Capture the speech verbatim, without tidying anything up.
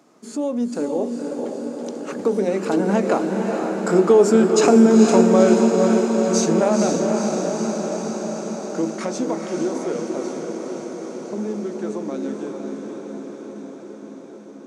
수업이 되고 학교 병행이 가능할까? 그것을 찾는 정말 지난한 그 가시밭길이었어요. 사실 선생님들께서 만약에